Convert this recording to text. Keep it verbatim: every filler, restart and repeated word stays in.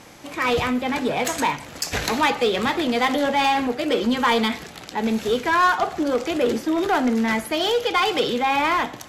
cái khay ăn cho nó dễ các bạn. Ở ngoài tiệm thì người ta đưa ra một cái bị như vậy nè, là mình chỉ có úp ngược cái bị xuống rồi mình xé cái đáy bị ra.